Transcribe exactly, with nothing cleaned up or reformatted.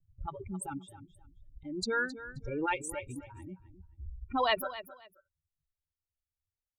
public consumption. Enter daylight saving time. However,